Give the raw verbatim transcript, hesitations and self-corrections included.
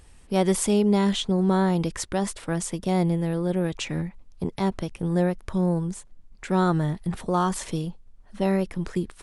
We had the same national mind expressed for us again in their literature, in epic and lyric poems, drama and philosophy, a very complete